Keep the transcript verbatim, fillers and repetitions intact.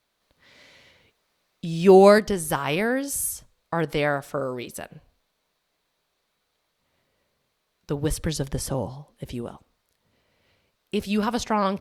Your desires are there for a reason. The whispers of the soul, if you will. If you have a strong